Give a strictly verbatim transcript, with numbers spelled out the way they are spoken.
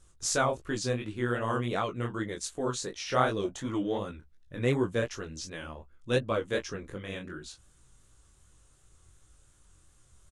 The South presented here an army outnumbering its force at Shiloh two to one, and they were veterans now, led by veteran commanders.